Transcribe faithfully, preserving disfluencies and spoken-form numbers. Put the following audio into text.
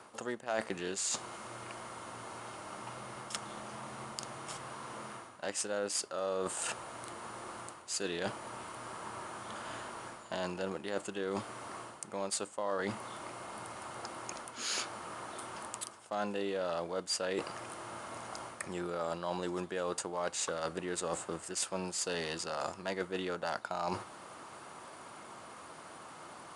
three packages. Exodus of Cydia. And then what you have to do, go on Safari, find a uh, website you uh, normally wouldn't be able to watch uh, videos off of. This one, say, is uh, mega video dot com.